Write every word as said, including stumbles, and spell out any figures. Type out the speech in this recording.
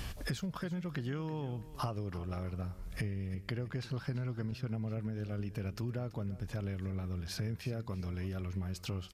Es un género que yo adoro, la verdad. Eh, creo que es el género que me hizo enamorarme de la literatura cuando empecé a leerlo en la adolescencia, cuando leía a los maestros